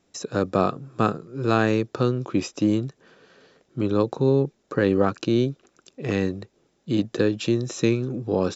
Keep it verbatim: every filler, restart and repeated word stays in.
about Mak Lai Peng Christine Milenko Prvacki and Inderjit Singh was